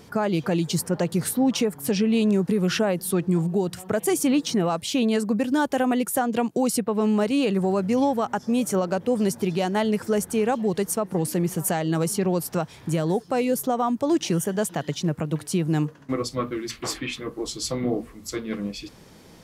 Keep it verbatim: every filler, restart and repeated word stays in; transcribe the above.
Кали количество таких случаев, к сожалению, превышает сотню в год. В процессе личного общения с губернатором Александром Осиповым Мария Львова-Белова отметила готовность региональных властей работать с вопросами социального сиротства. Диалог, по ее словам, получился достаточно продуктивным. Мы рассматривали специфичные вопросы самого функционирования системы